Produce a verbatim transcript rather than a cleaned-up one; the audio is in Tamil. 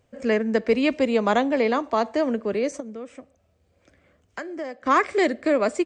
இருந்த பெரிய பெரிய மரங்கள் எல்லாம் பார்த்து அவனுக்கு ஒரே சந்தோஷம். அந்த காட்டில் இருக்க வசி